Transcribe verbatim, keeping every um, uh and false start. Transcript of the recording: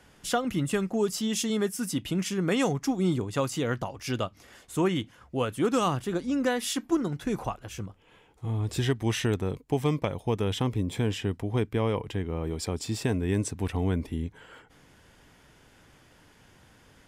商品券过期是因为自己平时没有注意有效期而导致的，所以我觉得啊，这个应该是不能退款的，是吗？呃，其实不是的，部分百货的商品券是不会标有这个有效期限的，因此不成问题。